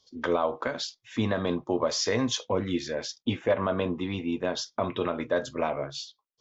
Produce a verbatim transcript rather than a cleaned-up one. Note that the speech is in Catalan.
glauques, finament pubescents o llises i fermament dividides amb tonalitats blaves.